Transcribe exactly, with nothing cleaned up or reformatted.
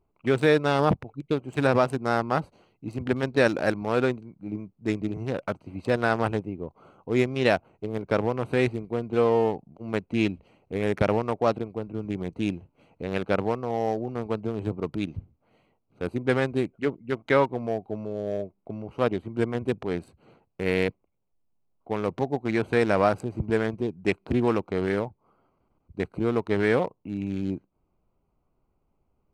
Yo sé nada más poquito, yo sé las bases nada más y simplemente al, al modelo de in- de inteligencia artificial nada más le digo, oye, mira, en el carbono seis encuentro un metil, en el carbono cuatro encuentro un dimetil, en el carbono uno encuentro un isopropil. O sea, simplemente yo, yo quedo como, como, como usuario, simplemente pues eh, con lo poco que yo sé de la base, simplemente describo lo que veo, describo lo que veo y